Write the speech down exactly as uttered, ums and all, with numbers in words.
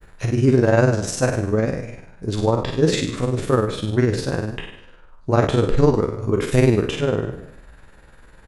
And even as the second ray is wont to issue from the first and reascend, like to a pilgrim who would fain return,